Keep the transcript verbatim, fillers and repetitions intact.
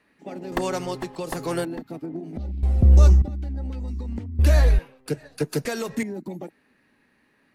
par de horas moto y corsa con el escape boom. Tenemos algo en común. ¿Qué? ¿Qué, qué, qué lo pide, compa?